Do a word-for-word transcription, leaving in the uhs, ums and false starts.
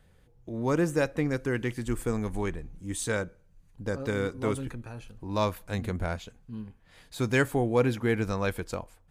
What is that thing that they're addicted to feeling avoided? You said that uh, the love those and compassion. Love and compassion. Mm. So therefore, what is greater than life itself?